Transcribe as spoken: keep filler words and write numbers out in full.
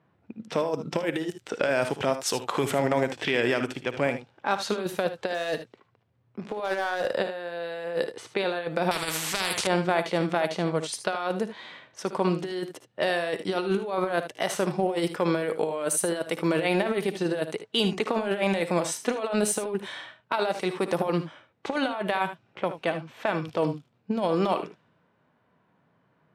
Ta, ta er dit, eh, få plats och sjung framgången till tre jävligt viktiga poäng. Absolut, för att eh, våra eh, spelare behöver verkligen, verkligen, verkligen vårt stöd. Så kom dit. Eh, jag lovar att S M H I kommer att säga att det kommer regna, vilket betyder att det inte kommer att regna. Det kommer att vara strålande sol. Alla till Skytteholm på lördag klockan femton noll noll.